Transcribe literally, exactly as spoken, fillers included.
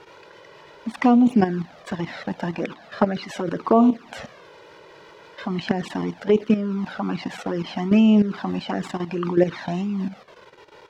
אז כמה זמן צריך לתרגל? חמש עשרה דקות, חמישה עשר ריטריטים, חמש עשרה שנים, חמישה עשר גלגולי חיים.